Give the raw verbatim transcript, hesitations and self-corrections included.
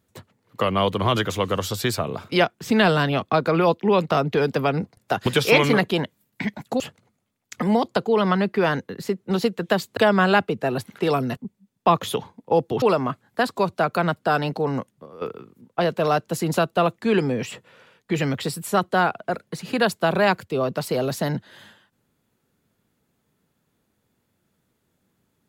joka on auton hansikaslokerossa sisällä. Ja sinällään jo aika luontaan työntävän. Ensinnäkin, on... ku, mutta kuulemma nykyään, sit, no sitten tästä käymään läpi tällaista tilanne, paksu opus. Kuulemma, tässä kohtaa kannattaa niin kuin äh, ajatella, että siinä saattaa olla kylmyys kysymyksessä. Että saattaa hidastaa reaktioita siellä sen